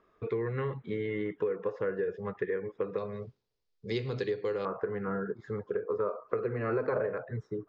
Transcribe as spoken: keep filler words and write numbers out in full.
turno y poder pasar ya esa materia. Me faltan diez materias para terminar el semestre, o sea, para terminar la carrera en sí.